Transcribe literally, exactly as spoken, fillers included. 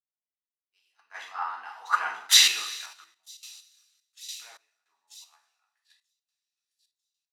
angažmá na ochranu přírody a